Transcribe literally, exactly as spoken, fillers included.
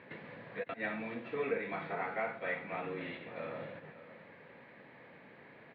yang muncul dari masyarakat baik melalui uh,